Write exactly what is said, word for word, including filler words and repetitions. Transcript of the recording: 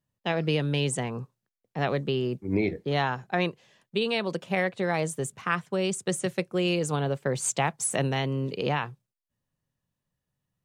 That would be amazing. That would be... We need it. Yeah. I mean, being able to characterize this pathway specifically is one of the first steps. And then, yeah.